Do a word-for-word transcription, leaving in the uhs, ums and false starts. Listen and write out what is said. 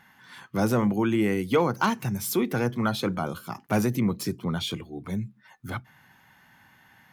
ואז הם אמרו לי, יו, אה, אתה נשוי, תראה תמונה של בעלך. ואז הייתי מוציא תמונה של רובן, וה...